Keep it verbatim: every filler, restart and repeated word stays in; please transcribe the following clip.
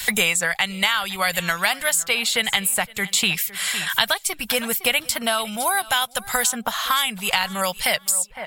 Gazer, and now you are the Narendra Station and Sector Chief. I'd like to begin with getting to know more about the person behind the Admiral Pips.